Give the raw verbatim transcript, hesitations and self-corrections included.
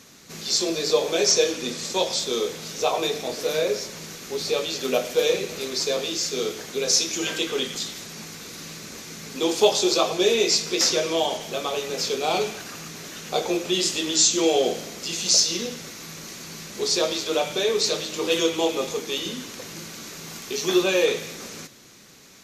qui sont désormais celles des forces armées françaises au service de la paix et au service de la sécurité collective. Nos forces armées, et spécialement la Marine nationale, accomplissent des missions difficiles au service de la paix, au service du rayonnement de notre pays. Et je voudrais